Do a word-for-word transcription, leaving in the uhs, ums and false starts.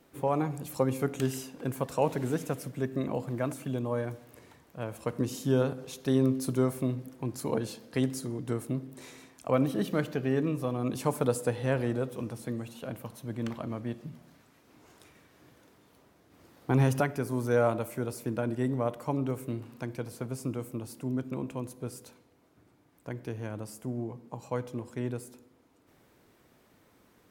Vorne. Ich freue mich wirklich, in vertraute Gesichter zu blicken, auch in ganz viele neue. Äh, freut mich, hier stehen zu dürfen und zu euch reden zu dürfen. Aber nicht ich möchte reden, sondern ich hoffe, dass der Herr redet und deswegen möchte ich einfach zu Beginn noch einmal beten. Mein Herr, ich danke dir so sehr dafür, dass wir in deine Gegenwart kommen dürfen. Ich danke dir, dass wir wissen dürfen, dass du mitten unter uns bist. Ich danke dir, Herr, dass du auch heute noch redest.